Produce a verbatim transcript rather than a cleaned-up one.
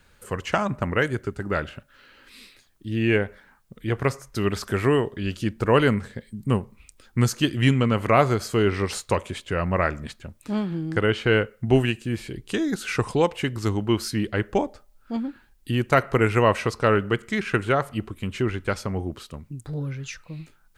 фор чан, там Reddit і так далі. І я просто тобі розкажу, який тролінг, ну, наскільки він мене вразив своєю жорстокістю, аморальністю. Mm-hmm. Коротше, був якийсь кейс, що хлопчик загубив свій айпод, mm-hmm. і так переживав, що скажуть батьки, що взяв і покінчив життя самогубством. Божечко.